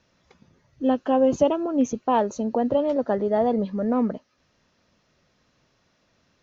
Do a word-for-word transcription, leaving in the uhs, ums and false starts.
La cabecera municipal se encuentra en la localidad del mismo nombre.